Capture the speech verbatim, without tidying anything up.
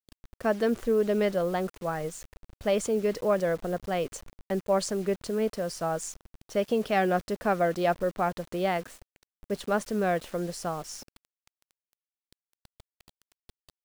Cut them through the middle lengthwise, place in good order upon a plate, and pour some good tomato sauce, taking care not to cover the upper part of the eggs, which must emerge from the sauce.